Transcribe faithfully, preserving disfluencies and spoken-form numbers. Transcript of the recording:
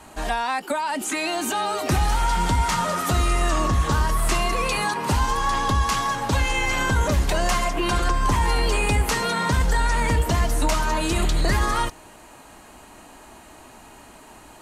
I cried tears on the floor for you. I sit here apart for you. Like my pennies and my dimes. That's why you love.